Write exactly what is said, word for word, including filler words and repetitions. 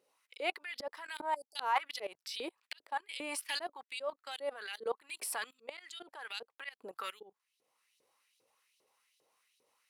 एक बेर जखन अहाँ एतय आबि जाइत छी तखन एहि स्थलक उपयोग करयवला लोकनिक संग मेलजोल करबाक प्रयत्न करू।